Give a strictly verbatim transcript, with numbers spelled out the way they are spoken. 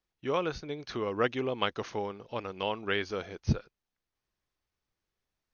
You are listening to a regular microphone on a non-Razer headset.